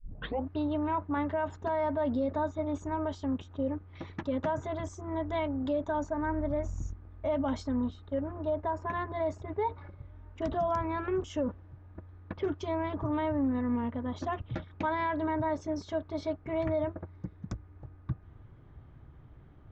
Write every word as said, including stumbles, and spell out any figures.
Pek bilgim yok. Minecraft'ta ya da G T A serisinden başlamak istiyorum. G T A serisinde de G T A San Andreas'e başlamak istiyorum. G T A San Andreas'te de kötü olan yanım şu: Türkçe yemeği kurmayı bilmiyorum arkadaşlar. Bana yardım ederseniz çok teşekkür ederim.